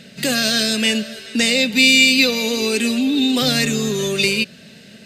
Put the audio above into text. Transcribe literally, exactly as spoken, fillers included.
നബിയോരും മരുളി